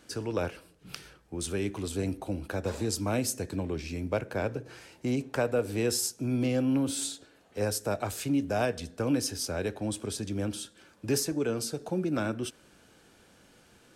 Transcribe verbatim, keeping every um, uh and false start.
celular. Os veículos vêm com cada vez mais tecnologia embarcada e cada vez menos esta afinidade tão necessária com os procedimentos de segurança combinados